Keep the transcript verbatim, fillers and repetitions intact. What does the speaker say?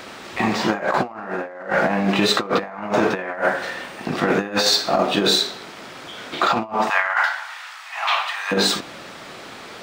into that corner there and just go down with it there. And for this, I'll just come up there and I'll do this